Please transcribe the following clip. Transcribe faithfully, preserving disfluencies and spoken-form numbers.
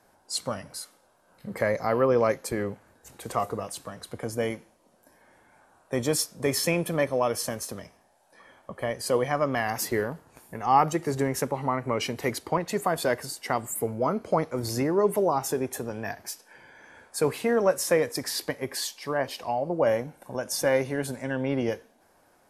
springs. Okay, I really like to to talk about springs because they they just they seem to make a lot of sense to me. Okay, so we have a mass here. An object is doing simple harmonic motion. Takes zero point two five seconds to travel from one point of zero velocity to the next. So here, let's say it's, it's stretched all the way. Let's say here's an intermediate